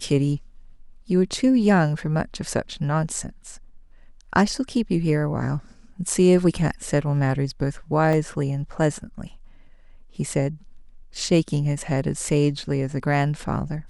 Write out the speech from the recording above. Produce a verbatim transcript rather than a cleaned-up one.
Kitty, you are too young for much of such nonsense. I shall keep you here a while, and see if we can't settle matters both wisely and pleasantly," he said, shaking his head as sagely as a grandfather.